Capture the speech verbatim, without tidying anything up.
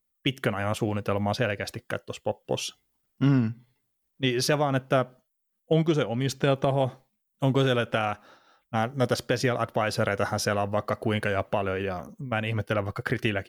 pitkän ajan suunnitelmaa selkeästikään tuossa Poppossa. Mm. Niin se vaan, että onko se omistajataho, onko siellä tämä, näitä special advisoreitahan siellä on vaikka kuinka ja paljon, ja mä en ihmettele vaikka Kritilläkin